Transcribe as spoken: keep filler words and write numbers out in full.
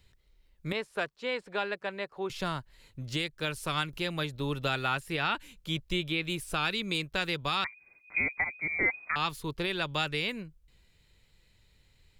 में सच्चैं इस गल्ला कन्नै खुश आं जे करसानके मजदूर दल आसेआ कीती गेदी सारी मेह्‌नता दे बाद साफ-सुथरे लब्भा दे न।